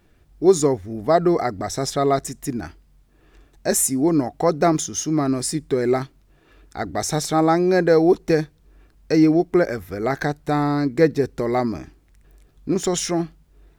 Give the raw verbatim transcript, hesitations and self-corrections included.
Wozɔ ŋu va ɖo agbasasra la titina. Esi wonɔ kɔ dam susumanɔsitɔe la, agbasasra la ŋe ɖe wo te eye wo kple eve la katã ge dze tɔ la me. Nusɔsrɔ̃